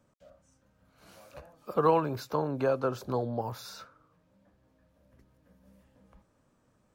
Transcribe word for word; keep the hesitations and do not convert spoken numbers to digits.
A rolling stone gathers no moss.